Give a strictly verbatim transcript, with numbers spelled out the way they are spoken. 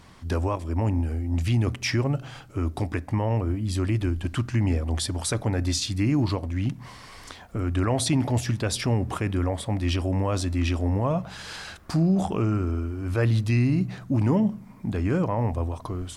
d'avoir vraiment une, une vie nocturne euh, complètement euh, isolée de, de toute lumière. Donc c'est pour ça qu'on a décidé aujourd'hui euh, de lancer une consultation auprès de l'ensemble des Géromoises et des Géromois pour euh, valider ou non, d'ailleurs, hein, on va voir que